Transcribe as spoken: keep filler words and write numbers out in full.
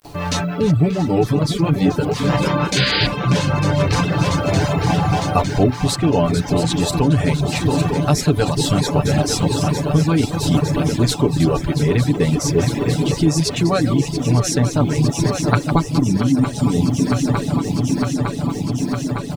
Um rumo novo na sua vida. A poucos quilômetros de Stonehenge, as revelações começam quando a equipe descobriu a primeira evidência de que existiu ali um assentamento há quatro mil e quinhentos anos.